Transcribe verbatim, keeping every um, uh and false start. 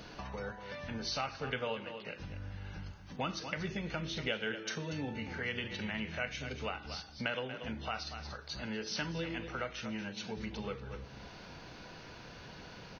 software in the software development kit. Once everything comes together, tooling will be created to manufacture the glass, metal, and plastic parts, and the assembly and production units will be delivered.